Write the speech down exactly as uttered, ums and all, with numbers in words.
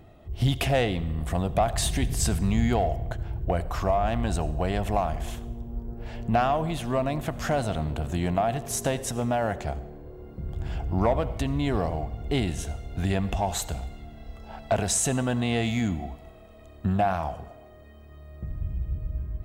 He came from the back streets of New York, where crime is a way of life. Now he's running for president of the United States of America. Robert De Niro is the imposter. At a cinema near you, now.